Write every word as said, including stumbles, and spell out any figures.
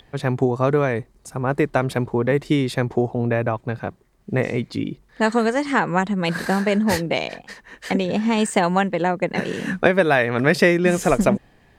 เอาแชมพูเขาด้วยสามารถติดตามแชมพูได้ที่แชมพูฮงแดด็อกนะครับใน ไอ จี แล้วคนก็จะถามว่าทำไมถึงต้องเป็นฮงแดอันนี้ให้แซลมอนไปเล่ากันเอาเองไม่เป็นไรมันไม่ใช่เรื่องสลักสำ